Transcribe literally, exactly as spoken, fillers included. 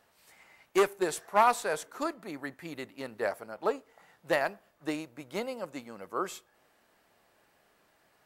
If this process could be repeated indefinitely, then the beginning of the universe